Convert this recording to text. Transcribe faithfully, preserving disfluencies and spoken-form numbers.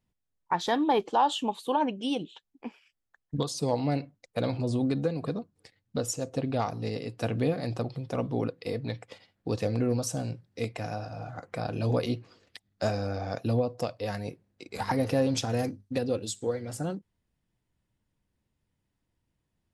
عشان ما يطلعش مفصول عن الجيل. بص، هو عموما كلامك مظبوط جدا وكده، بس هي بترجع للتربية. انت ممكن تربي ول- ابنك وتعمل له مثلا إيه ك ك اللي هو ايه، آه اللي هو الط- يعني حاجة كده يمشي عليها جدول أسبوعي مثلا.